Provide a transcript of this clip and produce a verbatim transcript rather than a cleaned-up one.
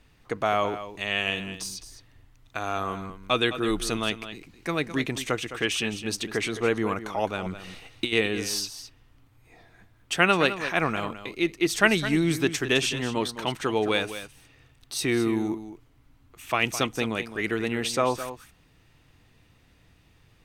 about and um, other groups and like kind of like reconstructed Christians, mystic Christians, whatever you want to call them, is trying to like, I don't know, it, it's trying to use the tradition you're most comfortable with to find something like greater than yourself.